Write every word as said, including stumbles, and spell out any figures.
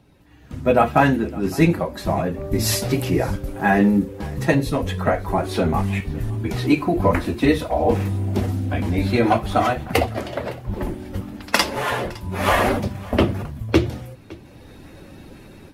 But I find that the zinc oxide is stickier and tends not to crack quite so much, because equal quantities of magnesium oxide